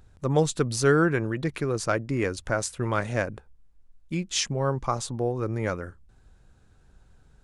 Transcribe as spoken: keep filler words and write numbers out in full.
The most absurd and ridiculous ideas passed through my head, each more impossible than the other.